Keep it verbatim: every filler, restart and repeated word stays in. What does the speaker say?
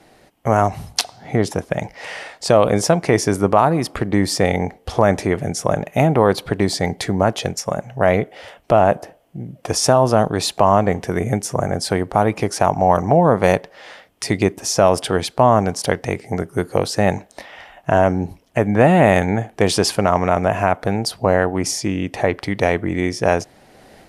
Well, here's the thing. So in some cases, the body's producing plenty of insulin and or it's producing too much insulin, right? But the cells aren't responding to the insulin. And so your body kicks out more and more of it to get the cells to respond and start taking the glucose in. Um, and then there's this phenomenon that happens where we see type two diabetes as